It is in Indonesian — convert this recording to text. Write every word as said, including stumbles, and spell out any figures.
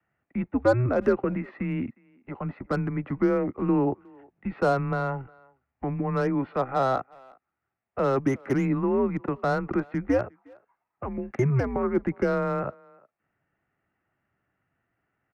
itu kan ada kondisi ya kondisi pandemi juga, lu di sana memulai usaha uh, bakery lu gitu kan, terus juga uh, mungkin memang ketika